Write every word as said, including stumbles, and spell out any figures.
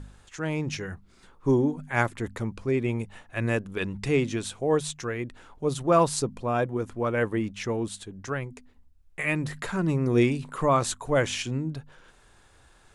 stranger, who, after completing an advantageous horse trade, was well supplied with whatever he chose to drink, and cunningly cross-questioned